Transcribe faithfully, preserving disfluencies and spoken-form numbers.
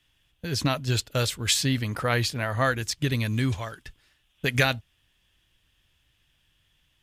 It's not just us receiving Christ in our heart. It's getting a new heart that God